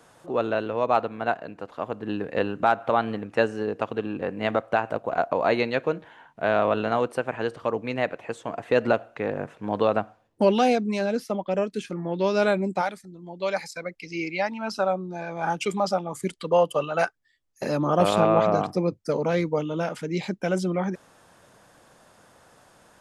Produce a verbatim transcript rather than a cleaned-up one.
ولا اللي هو بعد ما لا انت تاخد ال... ال- بعد طبعا الامتياز تاخد ال- النيابه بتاعتك و- او ايا يكن، آه، ولا ناوي تسافر حديث تخرج؟ مين هيبقى تحسه افيد لك آه، في الموضوع ده؟ والله يا ابني انا لسه ما قررتش في الموضوع ده، لان انت عارف ان الموضوع له حسابات كتير. يعني مثلا آه، هنشوف مثلا لو في ارتباط ولا لا. آه، ما اعرفش هل الواحد اه. هيرتبط قريب ولا لا، فدي حتة لازم الواحد